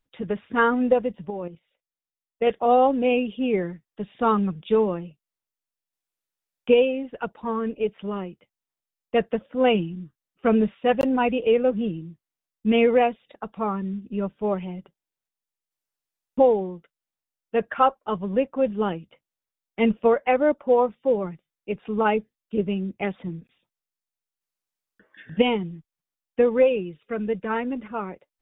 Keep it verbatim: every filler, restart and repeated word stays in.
to the sound of its voice, that all may hear the song of joy. Gaze upon its light, that the flame from the seven mighty Elohim may rest upon your forehead. Hold the cup of liquid light, and forever pour forth its life-giving essence. Then the rays from the diamond heart